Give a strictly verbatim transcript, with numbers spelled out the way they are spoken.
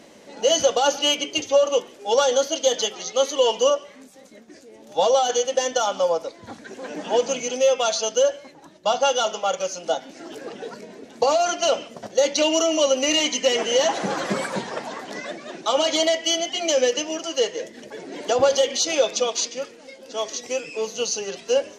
Neyse Basri'ye gittik sorduk. Olay nasıl gerçekleşti? Nasıl oldu? Vallahi dedi ben de anlamadım. Motor yürümeye başladı. Baka kaldım arkasından. Bağırdım. Le gavurun malı nereye giden diye. Ama gene dini dinlemedi, vurdu dedi. Yapacak bir şey yok çok şükür. Çok şükür uzcu sıyırttı.